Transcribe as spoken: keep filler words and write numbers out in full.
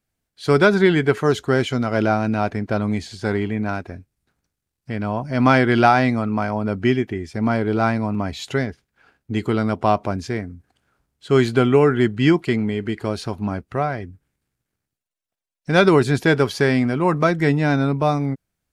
So that's really the first question na kailangan natin tanongin sa sarili natin. You know, am I relying on my own abilities? Am I relying on my strength? Hindi ko lang napapansin. So is the Lord rebuking me because of my pride? In other words, instead of saying, the Lord, bakit ganyan? Ano bang